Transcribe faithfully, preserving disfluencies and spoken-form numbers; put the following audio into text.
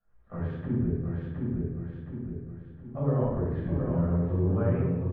are stupid, are stupid, are stupid, are stupid. Others are pretty stupid. They're out of the way.